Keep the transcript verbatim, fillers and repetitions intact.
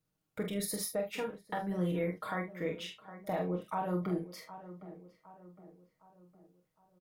produced a Spectrum emulator cartridge that would auto-boot.